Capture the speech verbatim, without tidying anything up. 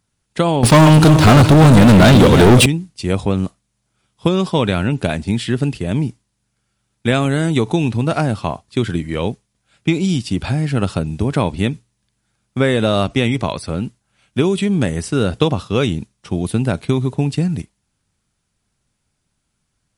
赵芳跟谈了多年的男友刘军结婚了，婚后两人感情十分甜蜜，两人有共同的爱好就是旅游，并一起拍摄了很多照片。为了便于保存，刘军每次都把合影储存在 Q Q 空间里。